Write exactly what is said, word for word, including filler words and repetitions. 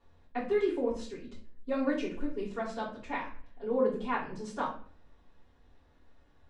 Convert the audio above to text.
At thirty-fourth Street, young Richard quickly thrust up the trap and ordered the cabman to stop.